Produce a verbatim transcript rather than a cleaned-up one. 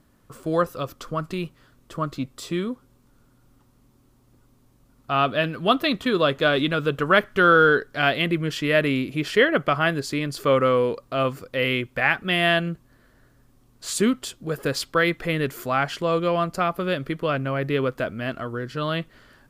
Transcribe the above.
fourth of twenty twenty-two. Um, and one thing too, like uh, you know, the director uh, Andy Muschietti, he shared a behind-the-scenes photo of a Batman suit with a spray-painted Flash logo on top of it, and people had no idea what that meant originally.